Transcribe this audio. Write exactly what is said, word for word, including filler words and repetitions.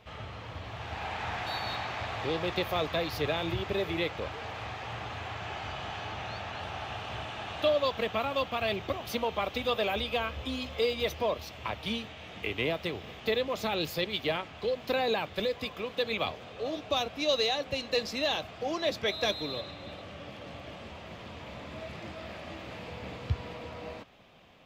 Comete falta y será libre directo. Todo preparado para el próximo partido de la Liga E A Sports, aquí en E A T V. Tenemos al Sevilla contra el Athletic Club de Bilbao. Un partido de alta intensidad, un espectáculo.